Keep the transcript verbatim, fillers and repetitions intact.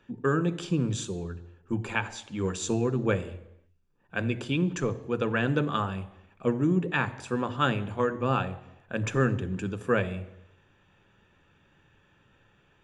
who earn a king's sword, who cast your sword away. And the king took with a random eye a rude axe from a hind hard by, and turned him to the fray.